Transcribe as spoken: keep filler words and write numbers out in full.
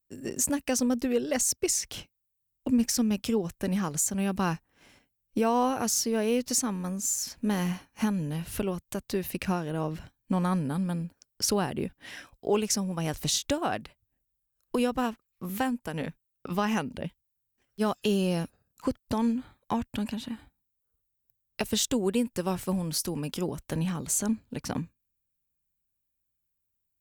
snackas om att du är lesbisk. Och liksom med gråten i halsen. Och jag bara, ja, alltså jag är ju tillsammans med henne. Förlåt att du fick höra det av någon annan, men så är det ju. Och liksom hon var helt förstörd. Och jag bara, vänta nu, vad händer? Jag är sjutton, arton kanske. Jag förstod inte varför hon stod med gråten i halsen, liksom.